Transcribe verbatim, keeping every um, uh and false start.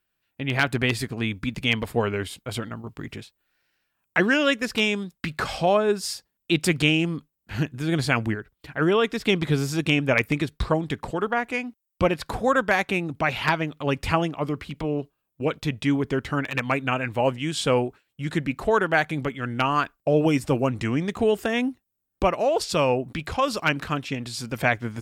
And you have to basically beat the game before there's a certain number of breaches. I really like this game because it's a game... this is going to sound weird. I really like this game because this is a game that I think is prone to quarterbacking, but it's quarterbacking by having, like, telling other people what to do with their turn, and it might not involve you. So you could be quarterbacking, but you're not always the one doing the cool thing. But also, because I'm conscientious of the fact that